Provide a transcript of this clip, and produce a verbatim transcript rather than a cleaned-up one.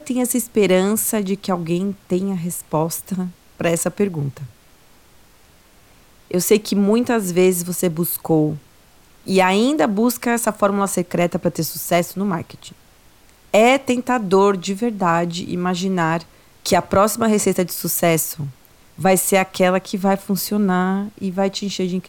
tem essa esperança de que alguém tenha resposta para essa pergunta. Eu sei que muitas vezes você buscou e ainda busca essa fórmula secreta para ter sucesso no marketing. É tentador de verdade imaginar que a próxima receita de sucesso vai ser aquela que vai funcionar e vai te encher de